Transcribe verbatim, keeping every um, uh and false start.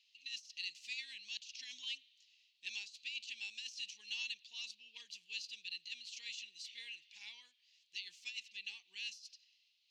and in fear and much trembling. And my speech and my message were not in plausible words of wisdom, but in demonstration of the Spirit and of power, that your faith may not rest